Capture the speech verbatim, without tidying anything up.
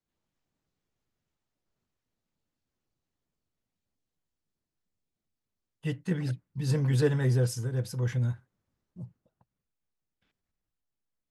Gitti biz- bizim güzelim egzersizler hepsi boşuna.